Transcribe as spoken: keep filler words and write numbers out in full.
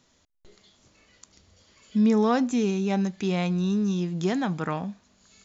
мелодии я на пианине евгена бро